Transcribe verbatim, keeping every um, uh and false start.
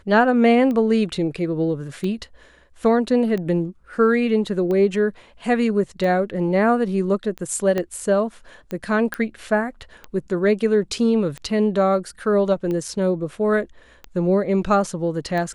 Not a man believed him capable of the feat. Thornton had been hurried into the wager, heavy with doubt, and now that he looked at the sled itself, the concrete fact, with the regular team of ten dogs curled up in the snow before it, the more impossible the task